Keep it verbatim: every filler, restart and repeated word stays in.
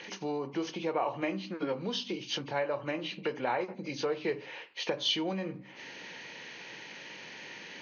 Wo durfte ich aber auch Menschen oder musste ich zum Teil auch Menschen begleiten, die solche Stationen